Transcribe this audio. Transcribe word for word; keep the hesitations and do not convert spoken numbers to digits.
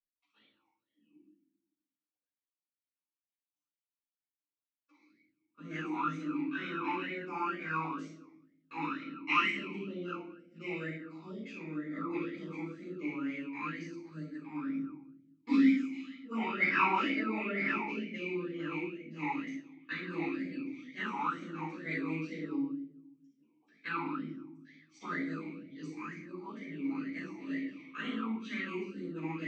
And some people want their culture or which cultural food they like, I just put it on whatever outlet or whatever I think they would like that I'm good at cooking. That's awesome. That's a great way to um start cooking. Just ask what culture do you like. That's good. I know Chinese food, but I'm good